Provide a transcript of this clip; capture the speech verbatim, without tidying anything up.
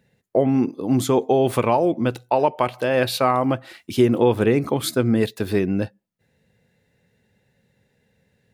om, om zo overal met alle partijen samen geen overeenkomsten meer te vinden.